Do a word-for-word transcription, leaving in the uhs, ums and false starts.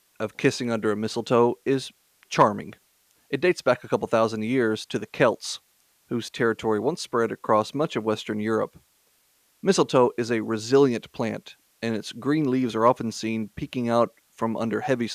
of kissing under a mistletoe is charming. It dates back a couple thousand years to the Celts, whose territory once spread across much of Western Europe. Mistletoe is a resilient plant, and its green leaves are often seen peeking out from under heavy